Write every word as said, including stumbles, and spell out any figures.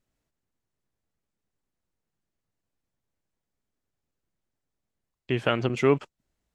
Die Phantom Troop.